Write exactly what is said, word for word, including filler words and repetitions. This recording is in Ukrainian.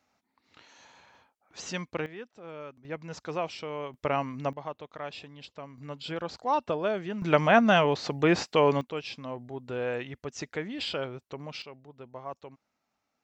Всім привіт. Е, Я б не сказав, що прям набагато краще, ніж там Node.js розклад, але він для мене особисто ну, точно буде і поцікавіше, тому що буде багато